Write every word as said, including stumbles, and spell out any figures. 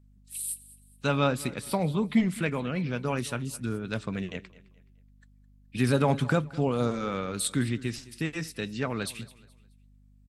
Ça va, c'est sans aucune flagornerie que j'adore les services d'Infomaniac. Je les adore en tout cas pour euh, ce que j'ai testé, c'est-à-dire la suite